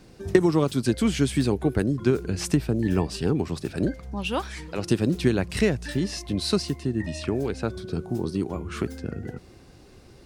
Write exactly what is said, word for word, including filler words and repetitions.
Et bonjour à toutes et tous, je suis en compagnie de Stéphanie Lancien. Bonjour Stéphanie. Bonjour. Alors Stéphanie, tu es la créatrice d'une société d'édition et ça tout d'un coup on se dit waouh chouette.